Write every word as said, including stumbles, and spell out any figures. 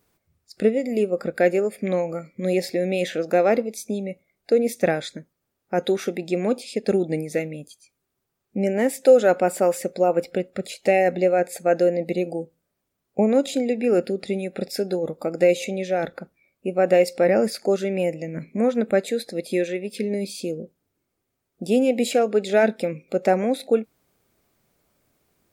Справедливо, крокодилов много, но если умеешь разговаривать с ними, то не страшно. А тушу бегемотихи трудно не заметить. Минес тоже опасался плавать, предпочитая обливаться водой на берегу. Он очень любил эту утреннюю процедуру, когда еще не жарко, и вода испарялась с кожи медленно, можно почувствовать ее живительную силу. День обещал быть жарким, потому скуль...